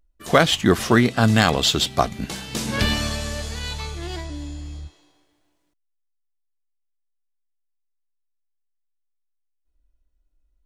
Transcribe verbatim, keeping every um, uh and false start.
Request your free analysis button.